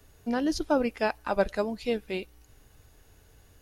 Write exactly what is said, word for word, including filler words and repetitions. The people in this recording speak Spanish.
El personal de su fábrica abarcaba un jefe